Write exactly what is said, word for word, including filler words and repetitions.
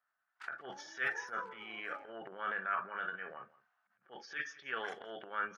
I pulled six of the old one and not one of the new one. I pulled six teal old ones